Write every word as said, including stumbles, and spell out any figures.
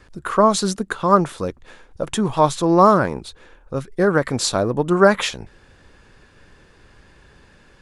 The cross is the conflict of two hostile lines of irreconcilable direction.